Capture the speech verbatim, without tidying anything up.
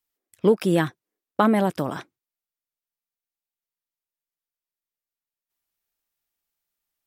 Lukija Pamela Tola.